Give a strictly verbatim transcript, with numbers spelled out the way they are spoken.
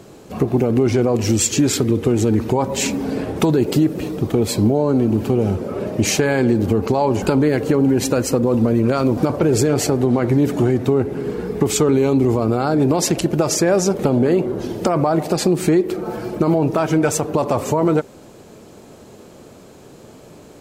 Procurador-Geral de Justiça, doutor Zanicotti, toda a equipe, doutora Simone, doutora Michele, doutor Cláudio, também aqui a Universidade Estadual de Maringá, na presença do magnífico reitor professor Leandro Vanari, nossa equipe da CESA também, trabalho que está sendo feito na montagem dessa plataforma.